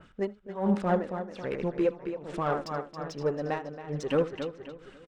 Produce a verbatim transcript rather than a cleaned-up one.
Then home farm at rating will be able to farm to you when the man hands it over to you.